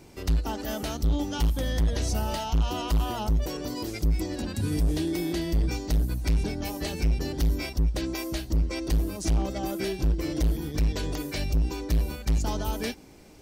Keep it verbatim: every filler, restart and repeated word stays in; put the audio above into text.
a quebrar tu cabeça. Você tá fazendo com saudade de mim. Saudade